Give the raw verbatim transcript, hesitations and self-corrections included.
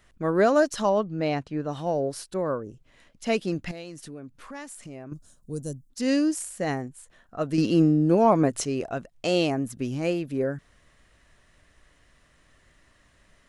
Marilla told Matthew the whole story, taking pains to impress him with a due sense of the enormity of Anne's behavior.